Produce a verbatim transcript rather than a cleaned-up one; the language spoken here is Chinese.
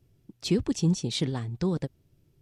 绝不仅仅是懒惰的